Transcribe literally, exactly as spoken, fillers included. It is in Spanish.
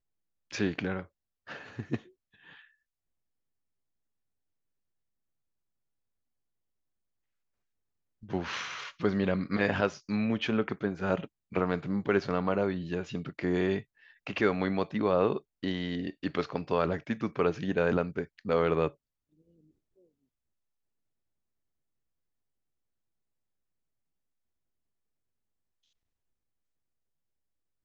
Sí, claro. Uf, pues mira, me dejas mucho en lo que pensar. Realmente me parece una maravilla. Siento que, que quedó muy motivado y, y pues con toda la actitud para seguir adelante, la verdad.